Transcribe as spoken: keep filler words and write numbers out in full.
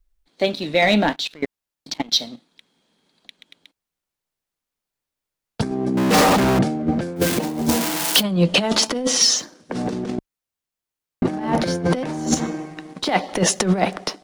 Thank you very much for your attention. Can you catch this? Match this? Check this direct.